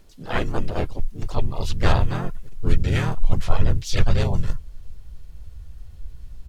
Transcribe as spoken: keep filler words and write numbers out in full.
Die Einwanderergruppen kommen aus Ghana, Guinea und vor allem Sierra Leone.